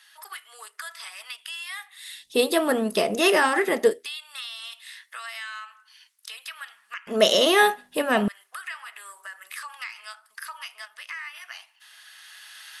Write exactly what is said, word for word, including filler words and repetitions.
có bị mùi cơ thể này kia, khiến cho mình cảm giác uh, rất là tự tin nè, rồi uh, khiến cho mình mạnh mẽ uh, khi mà mình bước ra ngoài đường và mình không ngại ngần, không ngại ngần với ai á bạn.